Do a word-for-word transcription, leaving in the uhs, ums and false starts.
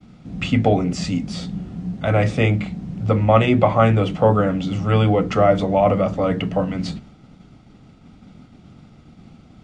people in seats. And I think the money behind those programs is really what drives a lot of athletic departments.